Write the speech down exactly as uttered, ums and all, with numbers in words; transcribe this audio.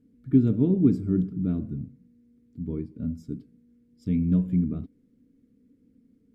"Because I've always heard about them," the boy answered, saying nothing about it.